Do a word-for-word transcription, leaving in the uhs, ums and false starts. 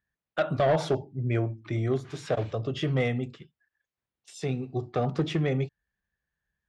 Ah, Nossa, meu Deus do céu, o tanto de meme que. Sim, o tanto de meme.